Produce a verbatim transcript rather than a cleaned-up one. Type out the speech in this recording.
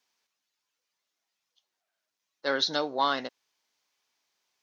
There is no wine